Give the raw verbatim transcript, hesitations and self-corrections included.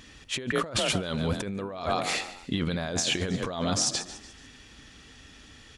She had crushed them within the rock, even as she had promised.